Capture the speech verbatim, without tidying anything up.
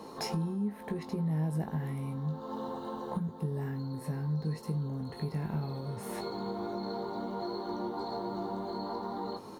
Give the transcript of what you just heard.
Tief durch die Nase ein und langsam durch den Mund wieder aus.